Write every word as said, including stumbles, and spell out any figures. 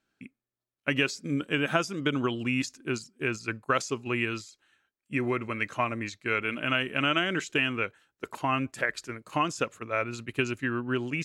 I guess it hasn't been released as, as aggressively as you would when the economy's good. And and I and I understand the the context and the concept for that is because if you release